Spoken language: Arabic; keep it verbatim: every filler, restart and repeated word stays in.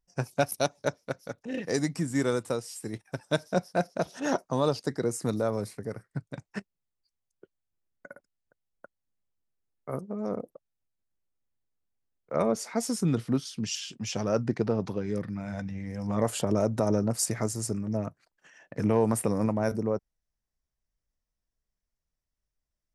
هذيك الجزيرة اللي انت عايز تشتريها. عمال افتكر اسم اللعبة مش فاكرها. اه. اه بس حاسس ان الفلوس مش مش على قد كده هتغيرنا، يعني ما اعرفش، على قد على نفسي حاسس ان انا اللي هو مثلا انا معايا دلوقتي.